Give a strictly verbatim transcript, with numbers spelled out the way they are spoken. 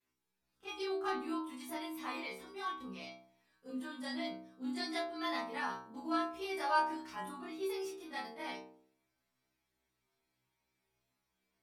캔디 워커 뉴욕 주지사는 사 일 성명을 통해 음주운전은 운전자뿐만 아니라 무고한 피해자와 그 가족을 희생시킨다는데